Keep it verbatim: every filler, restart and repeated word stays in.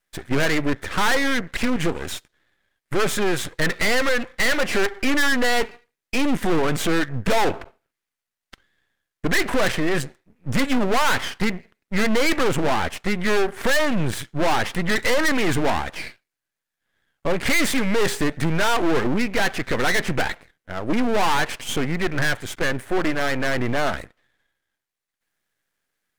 So if you had a retired pugilist versus an am- amateur internet influencer dope, the big question is, did you watch? Did your neighbors watch? Did your friends watch? Did your enemies watch? Well, in case you missed it, do not worry. We got you covered. I got you back. Uh, we watched, so you didn't have to spend forty-nine ninety-nine.